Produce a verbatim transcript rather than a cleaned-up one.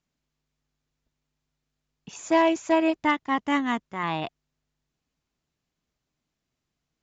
被災された方々へ。